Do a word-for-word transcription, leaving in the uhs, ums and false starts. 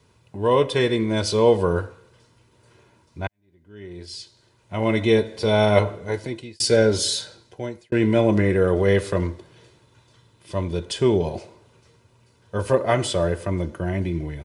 rotating this over ninety degrees, I want to get, uh, I think he says zero point three millimeter away from from the tool, or from, I'm sorry, from the grinding wheel.